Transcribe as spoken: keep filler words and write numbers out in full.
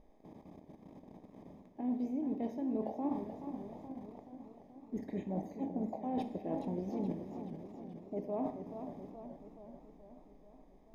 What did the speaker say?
Invisible, mais personne me croit. Est-ce que je m'en fous qu'on me croit? Je préfère être invisible. Et toi?